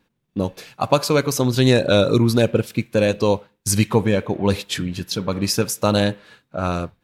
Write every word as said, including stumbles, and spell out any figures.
No a pak jsou jako samozřejmě uh, různé prvky, které to zvykově jako ulehčují, že třeba když se vstane uh,